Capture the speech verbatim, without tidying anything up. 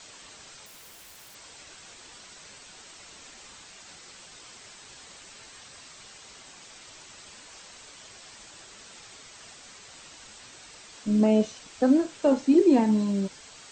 ماشي، طب نفس التوصيل يعني.